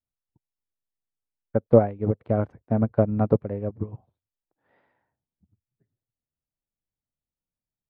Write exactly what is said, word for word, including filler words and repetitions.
दिक्कत तो आएगी बट क्या कर सकते हैं, हमें करना तो पड़ेगा ब्रो।